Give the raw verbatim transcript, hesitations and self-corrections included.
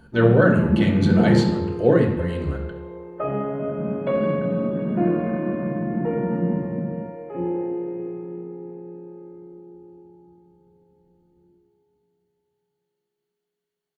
There were no kings in Iceland or in Greenland.